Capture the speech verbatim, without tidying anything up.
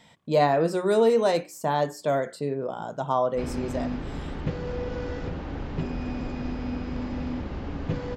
Yeah, it was a really, like, sad start to, uh, the holiday season.